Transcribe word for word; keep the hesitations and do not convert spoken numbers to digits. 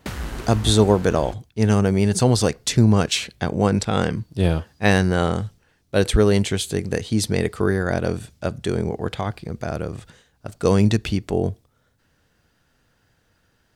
absorb it all. You know what I mean? It's almost like too much at one time. Yeah. And, uh, but it's really interesting that he's made a career out of, of doing what we're talking about, of, of going to people,